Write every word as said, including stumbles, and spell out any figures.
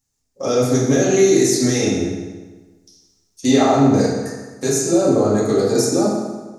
أنا في دماغي اسمين. في عندك تسلا اللي هو نيكولا تسلا،